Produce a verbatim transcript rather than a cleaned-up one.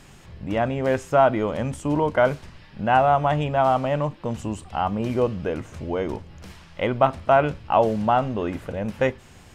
de aniversario en su local, nada más y nada menos con sus amigos del fuego. Él va a estar ahumando diferentes